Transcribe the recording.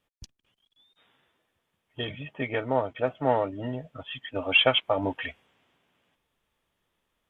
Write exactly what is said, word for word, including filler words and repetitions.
Il existe également un classement en ligne ainsi qu'une recherche par mots-clés.